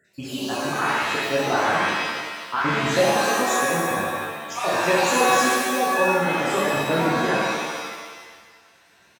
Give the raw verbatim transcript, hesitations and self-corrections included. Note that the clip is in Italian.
Quindi la parte per l'area ha un senso costruito. Cioè, persone si con una persona di famiglia